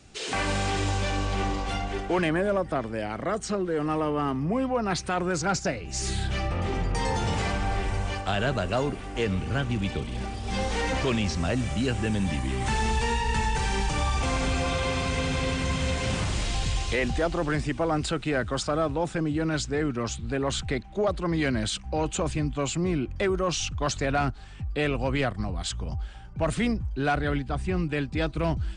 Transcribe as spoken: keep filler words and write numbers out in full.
Una y media de la tarde, a Arratsaldeon Álava. Muy buenas tardes, Gasteiz. Araba Gaur en Radio Vitoria, con Ismael Díaz de Mendívil. El teatro principal Antzokia costará doce millones de euros, de los que cuatro millones ochocientos mil euros costeará el gobierno vasco. Por fin, la rehabilitación del teatro